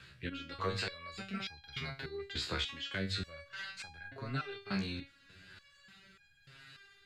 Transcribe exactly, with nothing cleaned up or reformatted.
Wiem, że do końca ona zapraszał też na te uroczystości mieszkańców, a zabrakło, no ale pani